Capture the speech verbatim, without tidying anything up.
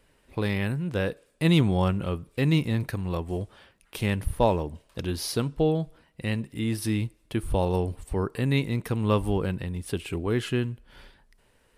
plan that anyone of any income level can follow. It is simple and easy to follow for any income level in any situation.